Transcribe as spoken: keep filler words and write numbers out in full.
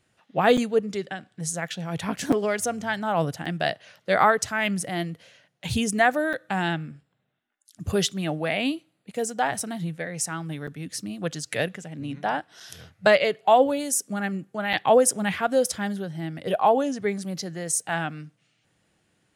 why you wouldn't do that. This is actually how I talk to the Lord sometimes, not all the time, but there are times, and he's never um, pushed me away because of that. Sometimes he very soundly rebukes me, which is good because I need mm-hmm. that. Yeah. But it always, when I'm, when I always, when I have those times with him, it always brings me to this, um,